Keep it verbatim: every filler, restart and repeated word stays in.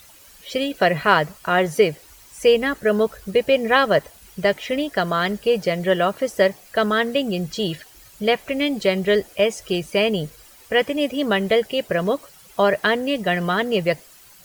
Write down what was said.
Shri Farhad Arziev, सेना प्रमुख बिपिन रावत, दक्षिणी कमान के general officer commanding in chief lieutenant general S के सैनी, प्रतिनिधि मंडल के प्रमुख और अन्य गणमान्य व्यक्ति